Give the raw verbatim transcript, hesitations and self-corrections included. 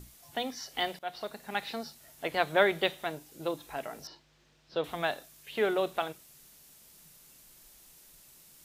things and WebSocket connections, like they have very different load patterns. So from a pure load balance